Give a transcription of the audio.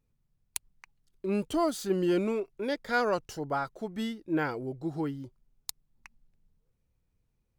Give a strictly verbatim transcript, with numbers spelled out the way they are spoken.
Ntoosi mienu ne carrot baako bi na wogu hɔ yi.